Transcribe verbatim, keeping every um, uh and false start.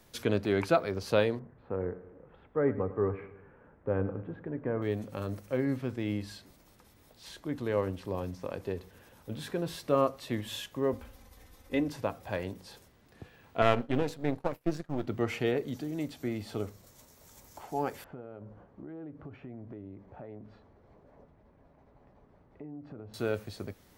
Just going to do exactly the same. So I've sprayed my brush, then I'm just going to go in and over these squiggly orange lines that I did, I'm just going to start to scrub into that paint. Um, you'll notice I'm being quite physical with the brush here. You do need to be sort of quite firm, really pushing the paint into the surface of the